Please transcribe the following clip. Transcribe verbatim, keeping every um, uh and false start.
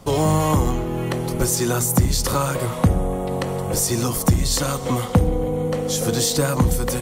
Oh, du bist die Last, die ich trage. Du bist die Luft, die ich atme. Ich würde sterben für dich.